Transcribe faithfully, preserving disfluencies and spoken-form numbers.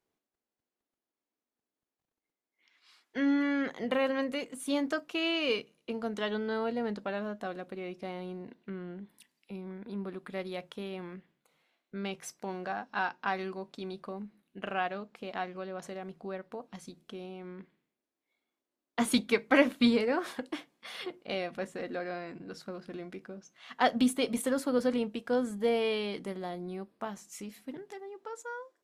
Mm, realmente siento que encontrar un nuevo elemento para la tabla periódica in- mm, em, involucraría que mm, me exponga a algo químico raro que algo le va a hacer a mi cuerpo, así que mm, así que prefiero eh, pues el oro en los Juegos Olímpicos. Ah, ¿viste, viste los Juegos Olímpicos de, del año pasado? ¿Sí fueron del año pasado?